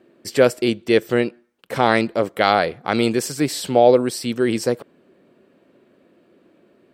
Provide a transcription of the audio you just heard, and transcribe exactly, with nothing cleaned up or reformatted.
is just a different kind of guy. I mean, this is a smaller receiver. He's like